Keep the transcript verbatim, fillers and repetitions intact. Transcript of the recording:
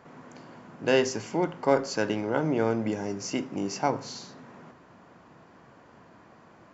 There IS A Food Court Selling Ramyeon behind Sydnie's House